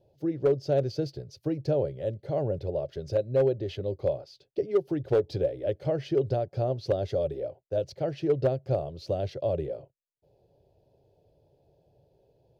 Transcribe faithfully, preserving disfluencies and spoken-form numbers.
Free roadside assistance, free towing, and car rental options at no additional cost. Get your free quote today at carshield.com slash audio. That's carshield.com slash audio.